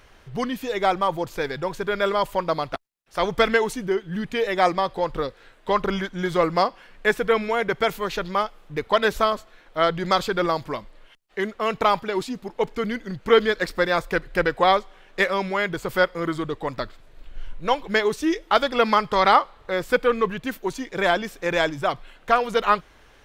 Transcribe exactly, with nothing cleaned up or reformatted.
bonifie également votre C V. Donc c'est un élément fondamental. Ça vous permet aussi de lutter également contre, contre l'isolement et c'est un moyen de perfectionnement des connaissances euh, du marché de l'emploi. Un tremplin aussi pour obtenir une première expérience québécoise et un moyen de se faire un réseau de contacts. Donc, mais aussi, avec le mentorat, euh, c'est un objectif aussi réaliste et réalisable. Quand vous êtes en